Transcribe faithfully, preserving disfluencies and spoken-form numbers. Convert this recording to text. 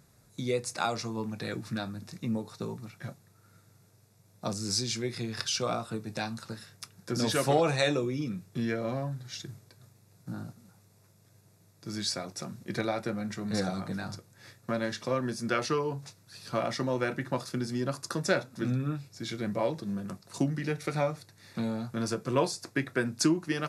Jetzt auch schon, wo wir den aufnehmen, im Oktober. Ja. Also das ist wirklich schon auch ein bisschen bedenklich. Das noch ist vor aber... Halloween. Ja, das stimmt. Ja. Das ist seltsam. In den Läden, wenn schon ja, genau. So. Ich meine, ist klar, wir sind auch schon, ich habe auch schon mal Werbung gemacht für ein Weihnachtskonzert, weil mhm. es ist ja dann bald und wir haben noch kaum Billett verkauft. Ja. Wenn es jemand hört, Big Band Zug, Weihnachts